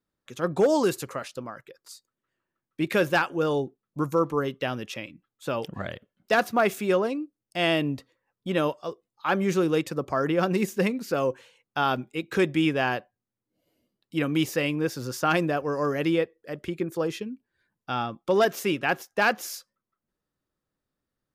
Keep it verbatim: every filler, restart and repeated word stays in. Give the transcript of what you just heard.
Our goal is to crush the markets because that will reverberate down the chain. So right. that's my feeling. And, you know, I'm usually late to the party on these things. So um, it could be that, you know, me saying this is a sign that we're already at, at peak inflation. Um, but let's see. That's, that's,